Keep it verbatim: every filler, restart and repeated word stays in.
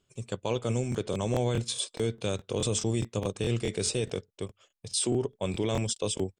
Ametnike palganumbrid on omavalitsuse töötajate osas huvitavad eelkõige seetõttu, et suur on tulemustasu.